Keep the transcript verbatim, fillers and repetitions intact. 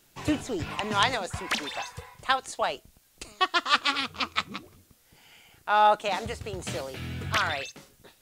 Toot sweet. I know, I know it's toot sweet, but tout sweet. Okay, I'm just being silly. All right.